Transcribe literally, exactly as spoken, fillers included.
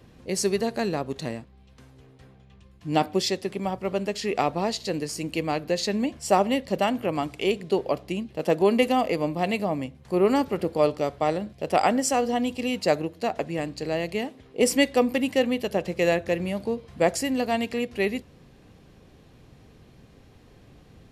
इस सुविधा का लाभ उठाया। नागपुर क्षेत्र के महाप्रबंधक श्री आभास चंद्र सिंह के मार्गदर्शन में सावनेर खदान क्रमांक एक, दो और तीन तथा गोंडेगांव एवं भानेगांव में कोरोना प्रोटोकॉल का पालन तथा अन्य सावधानी के लिए जागरूकता अभियान चलाया गया। इसमें कंपनी कर्मी तथा ठेकेदार कर्मियों को वैक्सीन लगाने के लिए प्रेरित